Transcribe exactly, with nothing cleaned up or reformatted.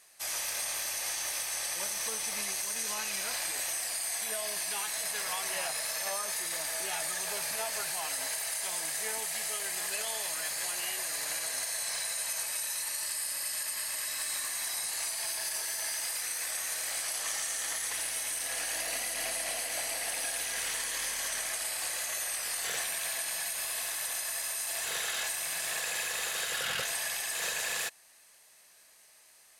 What's it supposed to be? What are you lining it up to? See all those notches that are on there? Yeah. Oh, I see, yeah. Yeah, with those numbers on them. So zero's either in the middle or at one end or whatever.